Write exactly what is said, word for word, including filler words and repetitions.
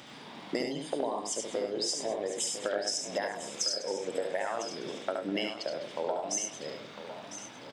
Many philosophers have expressed doubts over the value of meta-philosophy.